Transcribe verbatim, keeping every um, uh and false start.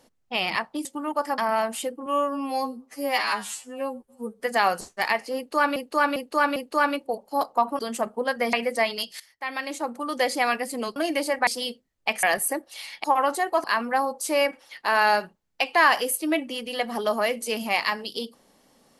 হ্যাঁ, আপনি স্কুলের কথা আহ, সেগুলোর মধ্যে আসলে ঘুরতে যাওয়া যায়। আর যেহেতু আমি তো আমি তো আমি তো আমি কখ- কখনো সবগুলো দেশ বাইরে যাইনি, তার মানে সবগুলো দেশে আমার কাছে নতুনই দেশের পাশে এক্সট্রা আছে। খরচের কথা আমরা হচ্ছে আহ একটা এস্টিমেট দিয়ে দিলে ভালো হয় যে হ্যাঁ আমি এই